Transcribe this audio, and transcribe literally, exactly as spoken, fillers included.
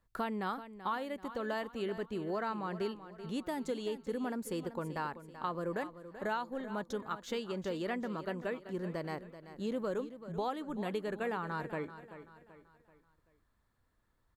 கண்ணா ஆயிரத்தி தொள்ளாயிரத்தி எழுபத்தி ஓராம் ஆண்டில் கீதாஞ்சலியை திருமணம் செய்து கொண்டார். அவருடன் ராகுல் மற்றும் அக்ஷய் என்ற இரண்டு மகன்கள் இருந்தனர். இருவரும் பாலிவுட் நடிகர்கள் ஆனார்கள்.